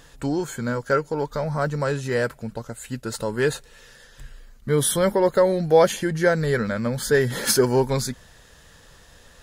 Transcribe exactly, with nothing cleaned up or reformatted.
T U F, né? Eu quero colocar um rádio mais de época, um toca-fitas talvez. Meu sonho é colocar um Bosch Rio de Janeiro, né? Não sei se eu vou conseguir.